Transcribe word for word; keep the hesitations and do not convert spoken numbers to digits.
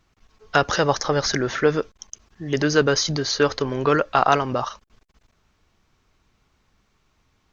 Après avoir traversé le fleuve, les deux abbassides se heurtent aux Mongols à Al-Anbar.